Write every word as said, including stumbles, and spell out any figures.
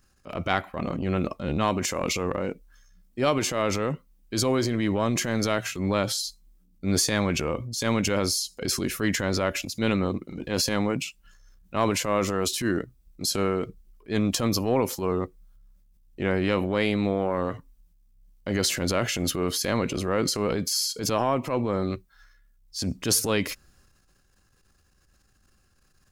a back runner, you know, an arbitrager, right? The arbitrager is always going to be one transaction less than the sandwicher. The sandwicher has basically three transactions minimum in a sandwich. An arbitrager has two. And so in terms of order flow, you know, you have way more, I guess, transactions with sandwiches, right? So it's it's a hard problem. So just like